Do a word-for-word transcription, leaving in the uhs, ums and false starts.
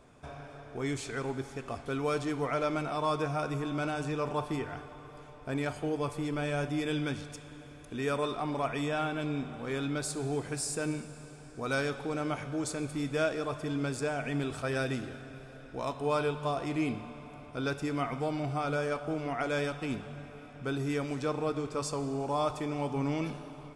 ويشعر بالثقة. فالواجب على من أراد هذه المنازل الرفيعة أن يخوض في ميادين المجد ليرى الأمر عيانا ويلمسه حسا، ولا يكون محبوسا في دائرة المزاعم الخيالية وأقوال القائلين التي معظمها لا يقوم على يقين، بل هي مجرد تصورات وظنون